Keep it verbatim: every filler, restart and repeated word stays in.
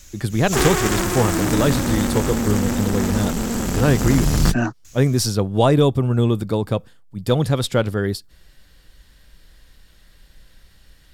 because we hadn't talked about this beforehand. I'm delighted to talk up Bruno in the way we have. Because I agree with this. Yeah. I think this is a wide open renewal of the Gold Cup. We don't have a Stradivarius.